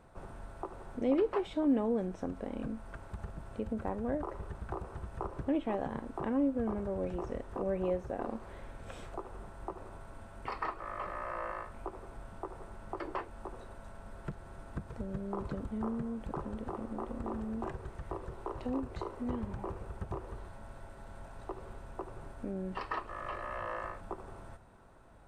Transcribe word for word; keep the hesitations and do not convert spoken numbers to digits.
Maybe if I show Nolan something. Do you think that'd work? Let me try that. I don't even remember where he's at, where he is though. Don't know. Don't know. Don't know. Hmm.